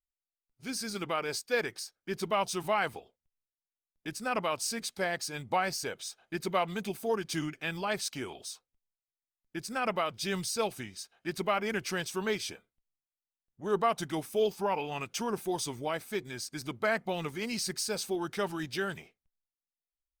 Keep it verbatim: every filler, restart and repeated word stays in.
This isn't about aesthetics, it's about survival. It's not about six-packs and biceps, it's about mental fortitude and life skills. It's not about gym selfies, it's about inner transformation. We're about to go full throttle on a tour de force of why fitness is the backbone of any successful recovery journey.